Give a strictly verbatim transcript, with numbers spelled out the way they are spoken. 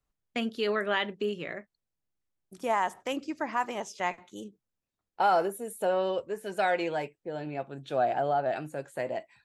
Thank you. We're glad to be here. Yes. Thank you for having us, Jackie. Oh, this is so, this is already like filling me up with joy. I love it. I'm so excited.